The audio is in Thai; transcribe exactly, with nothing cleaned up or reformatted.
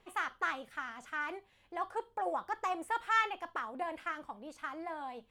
สาบไต่ขาฉันแล้วคือปลวกก็เต็มเสื้อผ้าในกระเป๋าเดินทางของดิฉันเลย